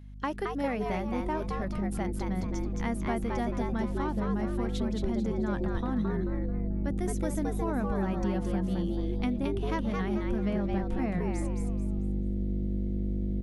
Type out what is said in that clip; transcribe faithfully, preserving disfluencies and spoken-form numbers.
I could marry then without her consentment, as by the death of my father my fortune depended not upon her. But this was an horrible idea for me, and thank heaven I had prevailed by prayers.